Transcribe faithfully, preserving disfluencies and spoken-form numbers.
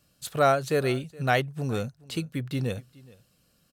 फ्रा जेरै नाइट बुङो थिक बिब्दिनो